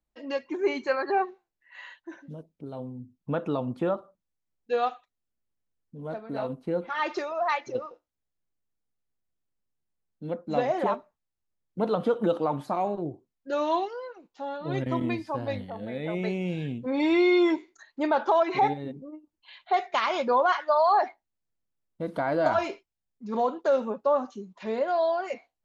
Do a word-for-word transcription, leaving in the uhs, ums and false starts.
Được cái gì cho nó cho? Mất lòng, mất lòng trước. Được. Mất lòng trước. Hai chữ, hai chữ. Mất lòng dễ trước. Lắm. Mất lòng trước được lòng sau. Đúng. Trời ơi, thông minh, thông minh, thông minh, thông minh. Ừ. Nhưng mà thôi, hết Ê. hết cái để đố bạn rồi. Hết cái rồi à? Tôi, vốn từ của tôi chỉ thế thôi.